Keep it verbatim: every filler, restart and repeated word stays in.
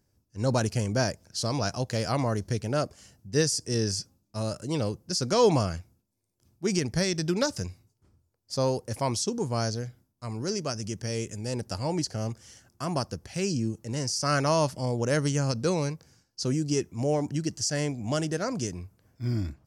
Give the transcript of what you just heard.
and nobody came back. So I'm like, okay, I'm already picking up. This is, uh, you know, this is a gold mine. We getting paid to do nothing. So if I'm supervisor, I'm really about to get paid. And then if the homies come, I'm about to pay you and then sign off on whatever y'all doing. So you get more, you get the same money that I'm getting. Mm.